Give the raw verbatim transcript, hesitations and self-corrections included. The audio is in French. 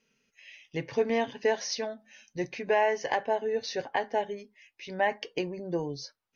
Les premières versions de Cubase apparurent sur Atari, puis Mac et Windows.